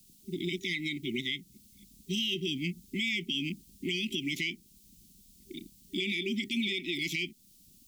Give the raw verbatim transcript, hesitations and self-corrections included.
แล้วแกเงินผมนะครับพ่อผมแม่ผมน้องผมนะครับแล้วไหนลูกที่ต้องเรียนอีกนะครับ